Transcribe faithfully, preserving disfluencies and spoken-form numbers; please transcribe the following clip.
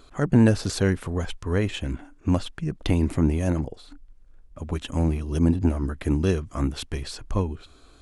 Carbon necessary for respiration must be obtained from the animals, of which only a limited number can live on the space supposed.